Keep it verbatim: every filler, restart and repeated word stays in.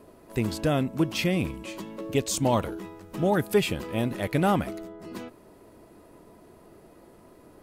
things done would change, get smarter, more efficient and economic.